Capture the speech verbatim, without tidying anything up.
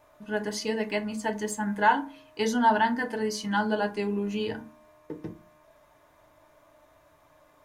La interpretació d'aquest missatge central és una branca tradicional de la teologia.